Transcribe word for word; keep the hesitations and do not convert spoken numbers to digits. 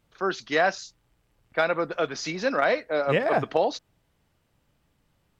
first guess kind of of, of the season, right? Uh, yeah. Of the Pulse.